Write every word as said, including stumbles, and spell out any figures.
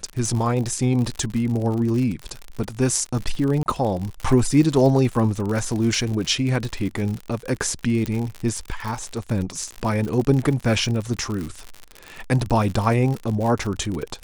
his mind seemed to be more relieved, but this appearing calm proceeded only from the resolution which he had taken of expiating his past offense by an open confession of the truth, and by dying a martyr to it.